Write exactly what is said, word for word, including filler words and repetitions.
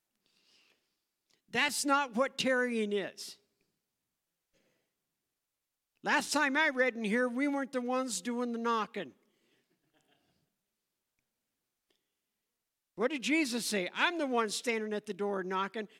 That's not what tarrying is. Last time I read in here, we weren't the ones doing the knocking. What did Jesus say? I'm the one standing at the door knocking.